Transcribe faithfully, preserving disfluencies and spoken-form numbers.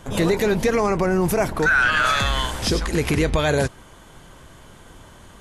Que el día que lo entierren lo van a poner en un frasco. Claro. Yo le quería pagar a